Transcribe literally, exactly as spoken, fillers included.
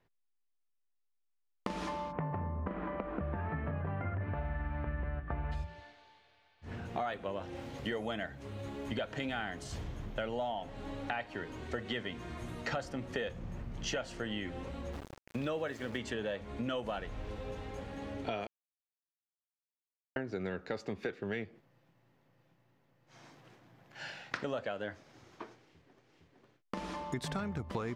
All right, Bubba, you're a winner. You got Ping irons. They're long, accurate, forgiving, custom fit, just for you. Nobody's gonna beat you today. Nobody. Uh, irons and they're custom fit for me. Good luck out there. It's time to play